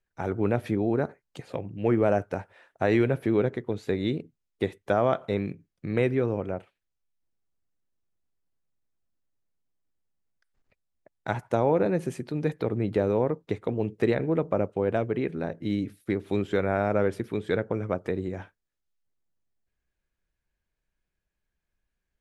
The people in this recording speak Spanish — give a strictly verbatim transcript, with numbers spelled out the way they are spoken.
algunas figuras que son muy baratas. Hay una figura que conseguí que estaba en medio dólar. Hasta ahora necesito un destornillador que es como un triángulo para poder abrirla y fu- funcionar, a ver si funciona con las baterías.